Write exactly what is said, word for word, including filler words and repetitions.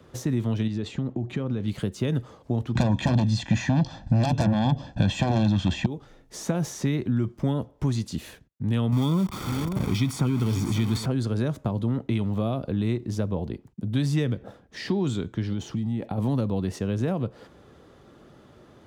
l'évangélisation au cœur de la vie chrétienne, ou en tout cas au cœur des discussions, notamment euh, sur les réseaux sociaux. Ça, c'est le point positif. Néanmoins, euh, j'ai, de sérieux de rés- j'ai de sérieuses réserves pardon, et on va les aborder. Deuxième chose que je veux souligner avant d'aborder ces réserves,